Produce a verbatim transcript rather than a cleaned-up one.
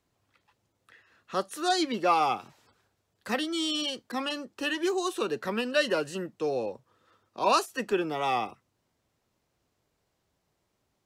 発売日が仮に仮面テレビ放送で仮面ライダージンと合わせてくるなら